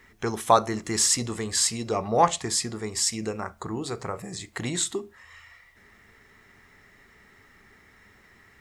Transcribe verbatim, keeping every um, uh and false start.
pelo fato dele ter sido vencido, a morte ter sido vencida na cruz através de Cristo.